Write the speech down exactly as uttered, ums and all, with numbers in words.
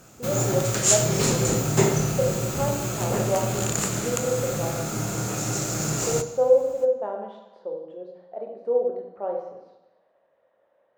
They sold to the famished soldiers at exorbitant prices.